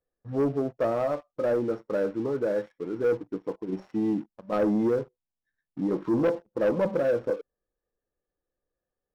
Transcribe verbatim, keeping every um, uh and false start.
vou voltar para ir nas praias do Nordeste, por exemplo, que eu só conheci a Bahia, e eu fui para uma praia só